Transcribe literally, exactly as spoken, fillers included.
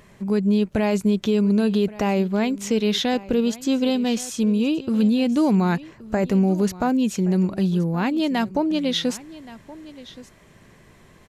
новогодние праздники многие тайваньцы решают провести время с семьей вне дома, поэтому в исполнительном юане напомнили шест...